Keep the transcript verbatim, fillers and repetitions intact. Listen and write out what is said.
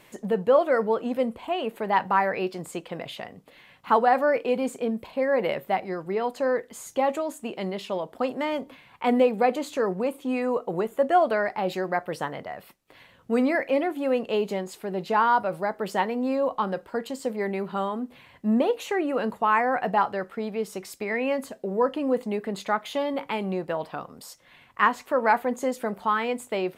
The builder will even pay for that buyer agency commission. However, it is imperative that your realtor schedules the initial appointment and they register with you, with the builder, as your representative. When you're interviewing agents for the job of representing you on the purchase of your new home, make sure you inquire about their previous experience working with new construction and new build homes. Ask for references from clients they've